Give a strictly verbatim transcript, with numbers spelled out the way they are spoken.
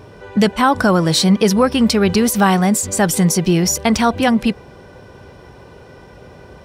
The PAL Coalition is working to reduce violence, substance abuse, and help young people